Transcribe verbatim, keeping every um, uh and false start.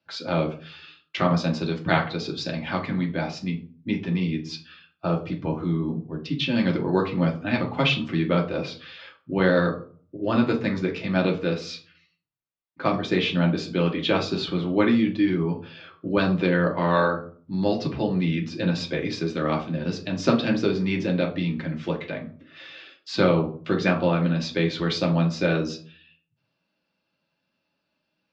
of trauma-sensitive practice of saying, how can we best meet, meet the needs of people who we're teaching or that we're working with? And I have a question for you about this, where one of the things that came out of this conversation around disability justice was, what do you do when there are multiple needs in a space, as there often is, and sometimes those needs end up being conflicting? So, for example, I'm in a space where someone says,